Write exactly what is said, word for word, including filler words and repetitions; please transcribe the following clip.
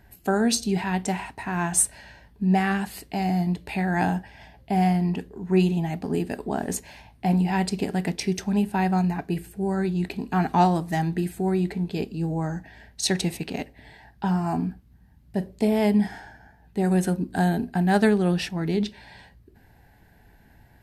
First, you had to pass math and para and reading, I believe it was. And you had to get like a two twenty-five on that before you can, on all of them, before you can get your certificate. Um, but then there was a, a, another little shortage.